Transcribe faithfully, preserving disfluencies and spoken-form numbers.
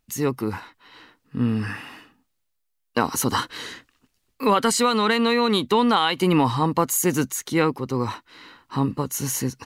強く、うん。あ、そうだ。私はのれんのようにどんな相手にも反発せず付き合うことが、反発せず、